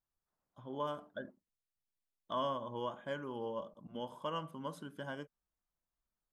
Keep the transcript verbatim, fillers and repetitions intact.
هو اه هو حلو، هو مؤخرا في مصر في حاجات.